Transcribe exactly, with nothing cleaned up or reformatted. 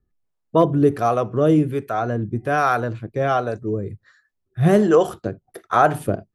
بابليك على برايفت، على البتاع، على الحكاية، على الرواية. هل اختك عارفة